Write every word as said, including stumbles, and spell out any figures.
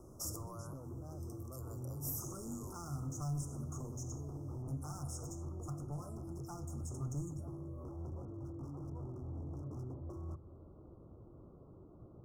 store. Three armed tribesmen approached and asked what the boy and the alchemist were doing there.